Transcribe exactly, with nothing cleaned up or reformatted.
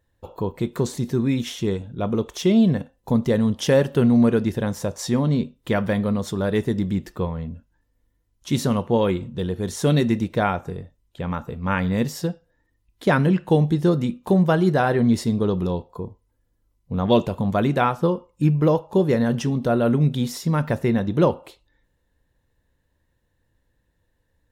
che costituisce la blockchain contiene un certo numero di transazioni che avvengono sulla rete di Bitcoin. Ci sono poi delle persone dedicate, chiamate miners, che hanno il compito di convalidare ogni singolo blocco. Una volta convalidato, il blocco viene aggiunto alla lunghissima catena di blocchi.